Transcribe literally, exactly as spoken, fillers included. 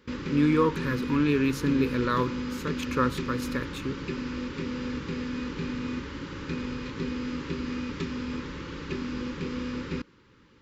New York has only recently allowed such trusts by statute.